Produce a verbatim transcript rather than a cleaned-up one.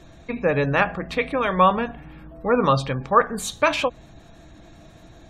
that in that particular moment, we're the most important special